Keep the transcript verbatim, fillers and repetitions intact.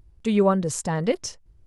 Do you understand it?